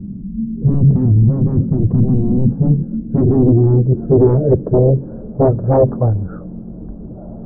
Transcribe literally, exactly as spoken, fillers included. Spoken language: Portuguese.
seria até aos dezoito anos.